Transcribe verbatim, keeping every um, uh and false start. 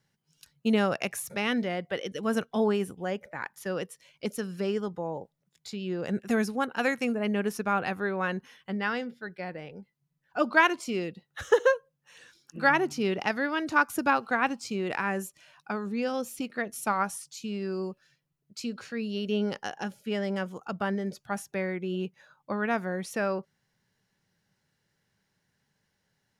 you know, expanded, but it, it wasn't always like that. So it's it's available to you. And there was one other thing that I noticed about everyone, and now I'm forgetting. Oh, gratitude. Gratitude. Everyone talks about gratitude as a real secret sauce to to creating a, a feeling of abundance, prosperity, or whatever. So